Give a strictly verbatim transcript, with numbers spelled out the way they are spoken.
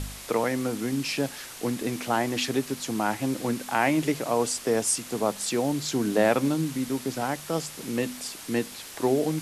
Träume, Wünsche und in kleine Schritte zu machen und eigentlich aus der Situation zu lernen, wie du gesagt hast, mit, mit Pro und